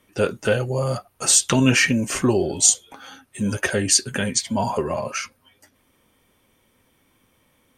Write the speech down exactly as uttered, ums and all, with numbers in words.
that there were "astonishing flaws" in the case against Maharaj.